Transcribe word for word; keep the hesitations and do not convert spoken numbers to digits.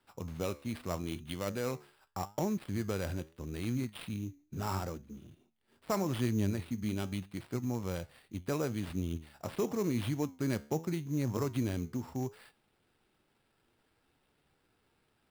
od velkých slavných divadel a on si vybere hned to největší, národní. Samozřejmě nechybí nabídky filmové i televizní a soukromý život plyne poklidně v rodinném duchu